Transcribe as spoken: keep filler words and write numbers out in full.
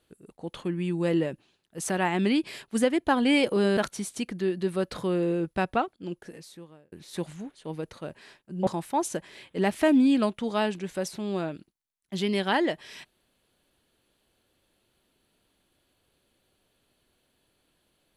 contre lui ou elle, Sarah Amri. Vous avez parlé euh, artistique de, de votre euh, papa, donc sur, sur vous, sur votre, votre enfance, la famille, l'entourage de façon euh, générale.